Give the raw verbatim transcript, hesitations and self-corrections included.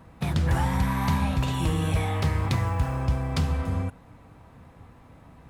right here.